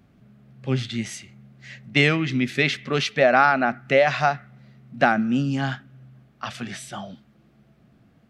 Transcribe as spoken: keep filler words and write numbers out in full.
pois disse: Deus me fez prosperar na terra da minha aflição.